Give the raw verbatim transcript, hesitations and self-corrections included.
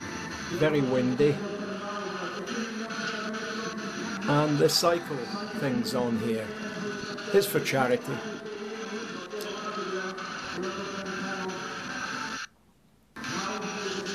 very windy, and the cycle things on here is for charity.